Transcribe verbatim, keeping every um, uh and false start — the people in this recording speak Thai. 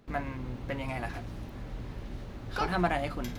มันเป็นยังไงล่ะครับเขาทำอะไรให้คุณ